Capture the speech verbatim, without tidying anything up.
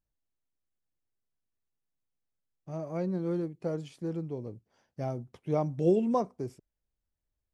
Ha, aynen öyle bir tercihlerin de olabilir. Yani, yani boğulmak desin.